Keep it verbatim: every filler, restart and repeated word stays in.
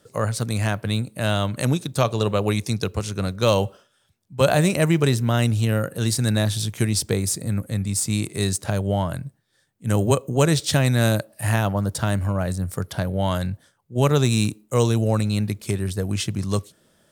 or something happening. Um, and we could talk a little about where you think the approach is going to go. But I think everybody's mind here, at least in the national security space in, in D C, is Taiwan. You know, what what does China have on the time horizon for Taiwan? What are the early warning indicators that we should be looking?